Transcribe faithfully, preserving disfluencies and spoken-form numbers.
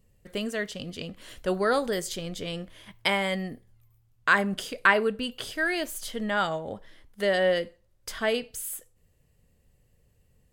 Things are changing. The world is changing. And I'm cu- I would be curious to know the types